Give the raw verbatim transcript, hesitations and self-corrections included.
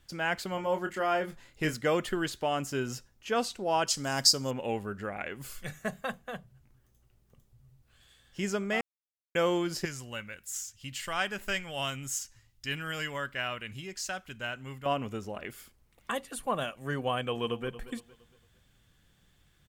Maximum Overdrive, his go-to response is, just watch Maximum Overdrive. He's a man who knows his limits. He tried a thing once, didn't really work out, and he accepted that and moved on with his life. I just want to rewind a little bit. Because